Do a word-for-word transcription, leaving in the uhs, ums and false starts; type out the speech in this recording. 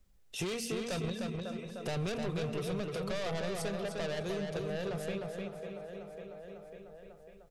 Sí, sí, también, también, también, también, porque incluso me toca bajar al centro a pagar el internet de la fe.